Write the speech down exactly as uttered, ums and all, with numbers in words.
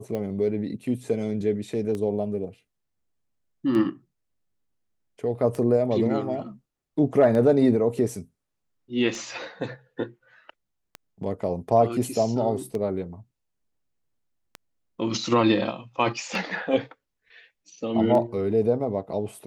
hatırlamıyorum. Böyle bir iki üç sene önce bir şeyde zorlandılar. Hmm. Çok hatırlayamadım Bilmiyorum ama ya. Ukrayna'dan iyidir o kesin. Yes. Bakalım Pakistan mı Pakistan. Avustralya mı? Avustralya ya. Pakistan. Ama Sanmıyorum. öyle deme bak Avustralya